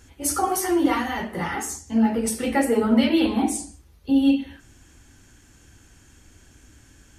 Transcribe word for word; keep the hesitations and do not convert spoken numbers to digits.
Es como esa mirada atrás en la que explicas de dónde vienes y